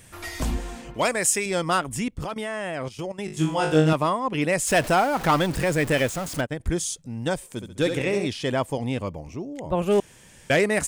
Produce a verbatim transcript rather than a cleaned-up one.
Oui, mais c'est un mardi, première journée du mois de novembre. Il est sept heures, quand même très intéressant ce matin, plus neuf degrés. Sheila Fournier, bonjour. Bonjour. Bien, merci